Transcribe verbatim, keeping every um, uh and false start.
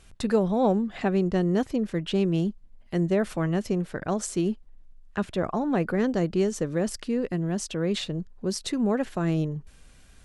To go home, having done nothing for Jamie, and therefore nothing for Elsie, after all my grand ideas of rescue and restoration, was too mortifying.